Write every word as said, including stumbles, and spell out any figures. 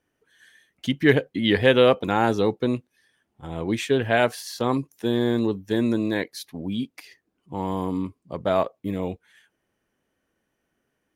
keep your your head up and eyes open. Uh, we should have something within the next week um, about, you know,